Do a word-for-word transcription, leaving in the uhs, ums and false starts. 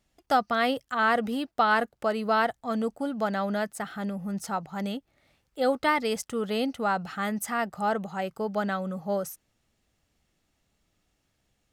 तपाईँ RV park परिवार अनुकूल बनाउन चाहनुहुन्छ भने एउटा रेस्टुरेन्ट वा भान्साघर भएको बनाउनुहोस्।